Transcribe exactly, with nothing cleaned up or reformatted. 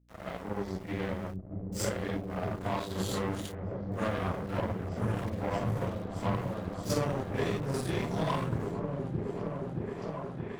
what was the uh, second uh, console surge right out of the So it was big on